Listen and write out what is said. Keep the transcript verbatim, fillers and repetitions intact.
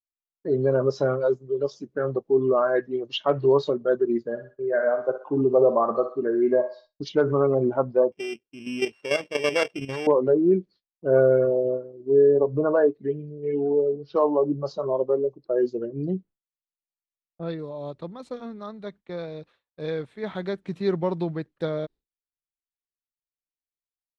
ان انا مثلا اثبت نفسي الكلام ده كله عادي، مفيش حد وصل بدري، فاهم يعني؟ عندك كله بدأ بعربات قليله، مش لازم انا اللي هبدأ كبير، فاهم؟ فبدأت ان هو قليل. آه وربنا بقى يكرمني و- وان شاء الله اجيب مثلا العربيه اللي أنا كنت عايزها، فاهمني؟ ايوه اه. طب مثلا عندك آه، آه، في حاجات كتير برضو بت